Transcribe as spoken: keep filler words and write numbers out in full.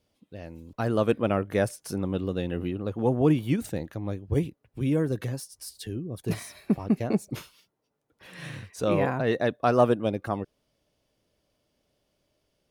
And I love it when our guests in the middle of the interview like, well, what do you think? I'm like, wait, we are the guests too of this podcast. So yeah. I, I I love it when it comes.